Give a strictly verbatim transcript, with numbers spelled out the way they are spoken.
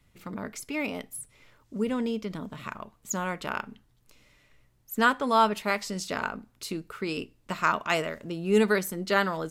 from our experience, we don't need to know the how. It's not our job. It's not the law of attraction's job to create the how either. The universe in general is